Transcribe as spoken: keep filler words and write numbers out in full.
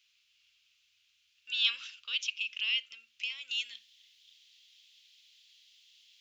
мем котик играет на пианино.